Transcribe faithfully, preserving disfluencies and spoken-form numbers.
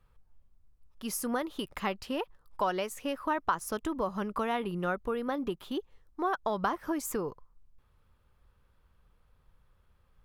কিছুমান শিক্ষাৰ্থীয়ে কলেজ শেষ হোৱাৰ পাছতো বহন কৰা ঋণৰ পৰিমাণ দেখি মই অবাক হৈছোঁ।